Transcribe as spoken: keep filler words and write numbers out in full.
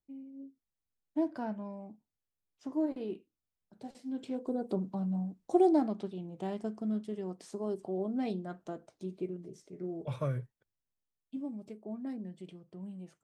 えーなんかあの、すごい、私の記憶だと、あの、コロナの時に大学の授業ってすごいこうオンラインになったって聞いてるんですけど、はい。今も結構オンラインの授業って多いんですか？